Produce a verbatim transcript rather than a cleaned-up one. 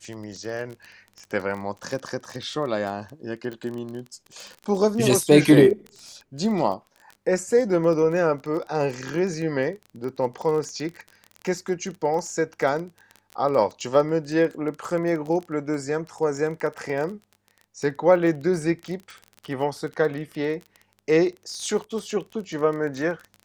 fumigène. C'était vraiment très très très chaud là, il y a, il y a quelques minutes. Pour revenir J'ai au sujet, spéculé. Dis-moi, essaye de me donner un peu un résumé de ton pronostic. Qu'est-ce que tu penses cette CAN? Alors, tu vas me dire le premier groupe, le deuxième, troisième, quatrième. C'est quoi les deux équipes qui vont se qualifier? Et surtout, surtout, tu vas me dire